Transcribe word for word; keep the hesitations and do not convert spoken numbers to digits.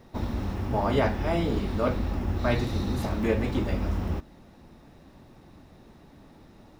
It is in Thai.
หมออยากให้ลดไปจนถึงสามเดือนไม่กินเลยครับ